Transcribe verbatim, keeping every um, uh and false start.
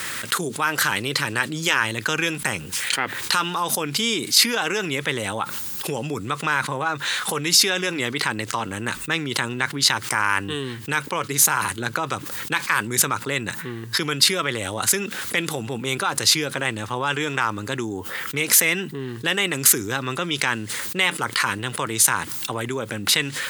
ถูกวางขายในฐานะนิยายแล้วก็เรื่องแต่งทำเอาคนที่เชื่อเรื่องนี้ไปแล้วอ่ะหัวหมุนมากๆเพราะว่าคนที่เชื่อเรื่องนี้พิธันในตอนนั้นน่ะแม่งมีทั้งนักวิชาการนักประวัติศาสตร์แล้วก็แบบนักอ่านมือสมัครเล่นอ่ะคือมันเชื่อไปแล้วอ่ะซึ่งเป็นผมผมเองก็อาจจะเชื่อก็ได้นะเพราะว่าเรื่องราวมันก็ดู make sense และในหนังสืออ่ะมันก็มีการแนบหลักฐานทางประวัติศาสตร์เอาไว้ด้วยเป็นเช่น